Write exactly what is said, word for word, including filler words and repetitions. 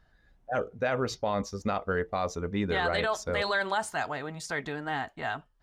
that, that response is not very positive either. Yeah, right? they don't. So, they learn less that way when you start doing that. Yeah.